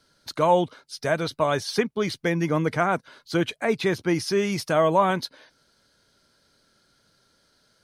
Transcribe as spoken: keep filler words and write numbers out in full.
Gold status by simply spending on the card. Search H S B C Star Alliance.